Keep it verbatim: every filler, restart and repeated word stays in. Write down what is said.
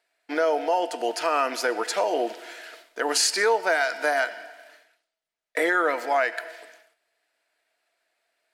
know multiple times they were told, there was still that that air of like,